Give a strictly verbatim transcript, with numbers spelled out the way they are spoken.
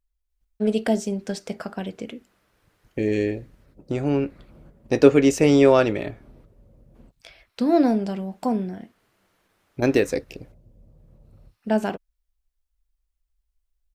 アメリカ人として書かれてる。えー、日本、ネトフリ専用アニメ。どうなんだろう、わかんない。なんてやつやっけ？ラザロ。